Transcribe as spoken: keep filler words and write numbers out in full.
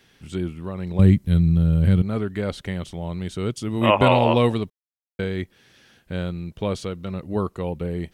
is running late and uh, had another guest cancel on me. So it's we've uh-huh. been all over the day, and plus I've been at work all day.